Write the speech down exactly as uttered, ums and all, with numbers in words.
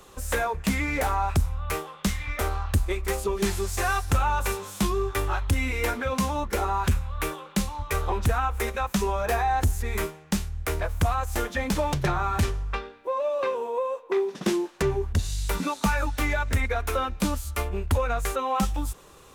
céu que há, entre sorrisos e abraços, aqui é meu lugar, onde a vida floresce, é fácil de encontrar. Oh, oh, oh, oh, oh. No bairro que abriga tantos, um coração a buscar.